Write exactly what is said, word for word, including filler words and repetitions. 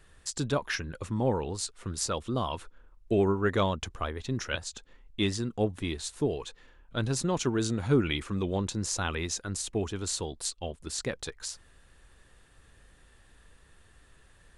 Deduction of morals from self-love or a regard to private interest is an obvious thought, and has not arisen wholly from the wanton sallies and sportive assaults of the skeptics.